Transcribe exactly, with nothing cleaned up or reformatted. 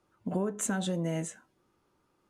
Rhode Saint-Genèse.